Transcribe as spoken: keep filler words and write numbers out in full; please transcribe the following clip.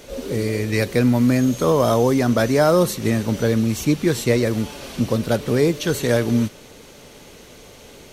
Eh, de aquel momento a hoy han variado, si tiene que comprar el municipio, si hay algún un contrato hecho, si hay algún